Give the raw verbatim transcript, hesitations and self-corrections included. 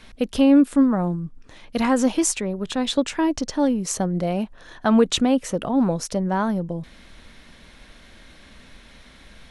It came from Rome. It has a history which I shall try to tell you some day, and which makes it almost invaluable.